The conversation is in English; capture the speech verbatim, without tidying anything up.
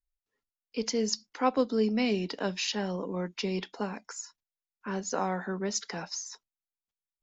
It is probably made of shell or jade plaques, as are her wrist cuffs.